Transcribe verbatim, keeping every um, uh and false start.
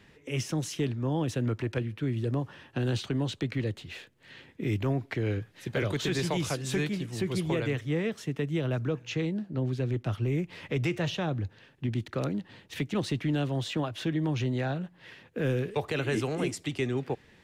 essentiellement, et ça ne me plaît pas du tout évidemment, un instrument spéculatif. Et donc, euh, c'est pas alors, le côté décentralisé dit, ce qui vous ce pose qu'il problème. y a derrière, c'est-à-dire la blockchain dont vous avez parlé, est détachable du Bitcoin. Effectivement, c'est une invention absolument géniale. Euh, Pour quelle raison? Expliquez-nous. Pour...